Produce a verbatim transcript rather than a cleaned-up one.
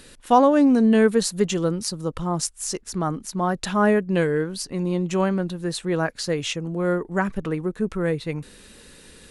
Following the nervous vigilance of the past six months, my tired nerves in the enjoyment of this relaxation were rapidly recuperating.